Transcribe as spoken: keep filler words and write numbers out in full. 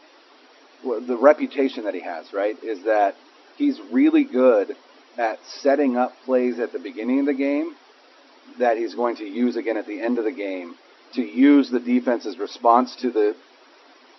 the reputation that he has, right, is that he's really good at setting up plays at the beginning of the game that he's going to use again at the end of the game to use the defense's response to the